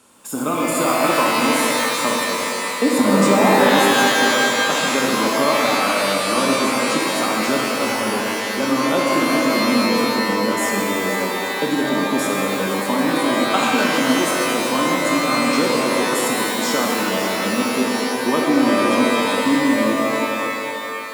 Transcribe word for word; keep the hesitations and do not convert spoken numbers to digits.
سهران الساعة أربعة ونص خمسة. اسم جاء أحضر اللقاء الواحد شفت عن جد لأنه أدري أنا من الناس قدرت أن توصل للفاينل. أحلى من وصلت للفاينل عن جد تأثر بالشعب المنطقي وبالمدينة